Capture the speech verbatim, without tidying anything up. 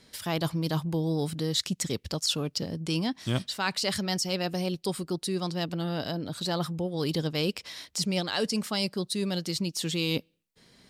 vrijdagmiddagborrel of de skitrip, dat soort uh, dingen. Ja. Dus vaak zeggen mensen, hey, we hebben een hele toffe cultuur, want we hebben een, een gezellige borrel iedere week. Het is meer een uiting van je cultuur, maar het is niet zozeer